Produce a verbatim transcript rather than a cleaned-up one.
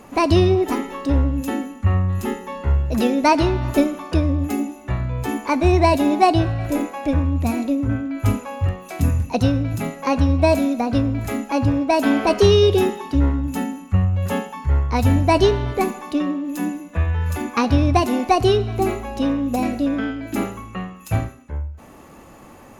ba do ba do, do ba do boo do, a boo ba do ba do boo boo ba do, a do a do ba do ba do, a do ba do ba do do do, a do ba do ba do, a do ba do ba do ba do ba do.